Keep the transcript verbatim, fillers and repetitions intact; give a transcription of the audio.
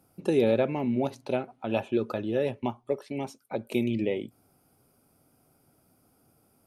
Este diagrama muestra a las localidades más próximas a Kenny Lake.